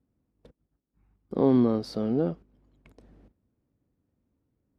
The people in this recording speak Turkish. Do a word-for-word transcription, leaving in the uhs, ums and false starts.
Ondan sonra